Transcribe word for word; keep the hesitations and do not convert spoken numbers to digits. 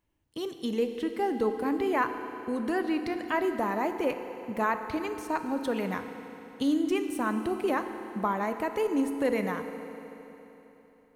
ᱤᱧ ᱤᱞᱮᱠᱴᱨᱤᱠᱮᱞ ᱫᱳᱠᱟᱱ ᱨᱮᱭᱟᱜ ᱩᱫᱟᱹᱨ ᱨᱤᱴᱟᱨᱱ ᱟᱹᱨᱤ ᱫᱟᱨᱟᱭᱛᱮ ᱜᱟᱨᱰ ᱴᱷᱮᱱᱤᱧ ᱥᱟᱵ ᱦᱚᱪᱚ ᱞᱮᱱᱟ ᱾ ᱤᱧ ᱡᱮᱧ ᱥᱟᱱᱛᱚ ᱜᱮᱭᱟ ᱵᱟᱲᱟᱭ ᱠᱟᱛᱮᱭ ᱱᱤᱥᱛᱟᱹᱨ ᱮᱱᱟ ᱾